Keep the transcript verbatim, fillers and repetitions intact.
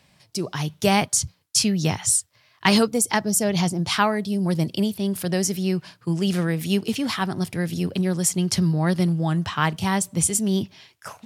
do I get to yes? I hope this episode has empowered you more than anything. For those of you who leave a review, if you haven't left a review and you're listening to more than one podcast, this is me